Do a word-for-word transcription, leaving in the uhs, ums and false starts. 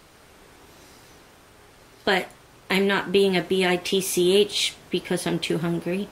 But I'm not being a bitch because I'm too hungry.